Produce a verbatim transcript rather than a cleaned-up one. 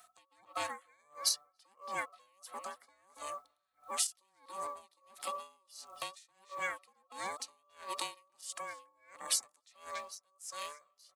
Canoes. Taking your kids with our clothing. We're skiing in the making of canoes. Make sure you can imagine navigating the stormy water or something changes in sounds.